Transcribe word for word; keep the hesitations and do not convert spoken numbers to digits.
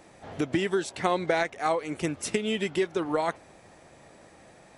The Beavers come back out and continue to give the Rock